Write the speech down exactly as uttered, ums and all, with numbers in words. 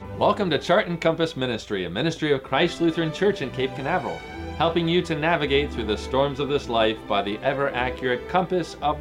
Welcome to Chart and Compass Ministry, a ministry of Christ Lutheran Church in Cape Canaveral, helping you to navigate through the storms of this life by the ever-accurate compass of